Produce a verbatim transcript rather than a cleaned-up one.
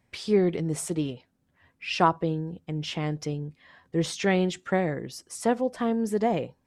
appeared in the city, shopping and chanting their strange prayers several times a day.